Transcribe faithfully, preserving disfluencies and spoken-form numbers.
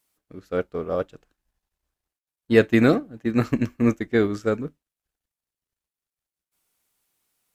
Me gusta ver toda la bachata. ¿Y a ti no? ¿A ti no, no te quedó gustando?